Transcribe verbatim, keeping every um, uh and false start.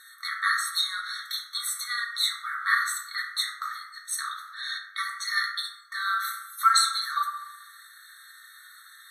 They're asked to keep distance, to wear masks, and to clean themselves. And uh, in the first week of